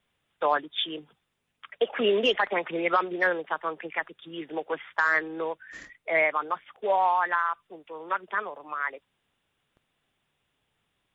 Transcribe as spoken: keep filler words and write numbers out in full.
cattolici. E quindi infatti anche le mie bambine hanno iniziato anche il catechismo quest'anno, eh, vanno a scuola, appunto una vita normale.